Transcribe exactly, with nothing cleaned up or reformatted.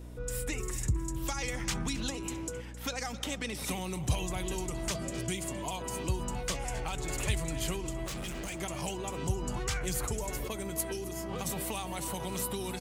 Sticks, fire, we lit. Feel like I'm camping and shit. Throwing them poles like Luda. This beef from August, Luda. I just came from the jeweler. Ain't got a whole lot of moolah. In school, I was fucking the tutors. I'm so fly, I might fuck on the stewardess.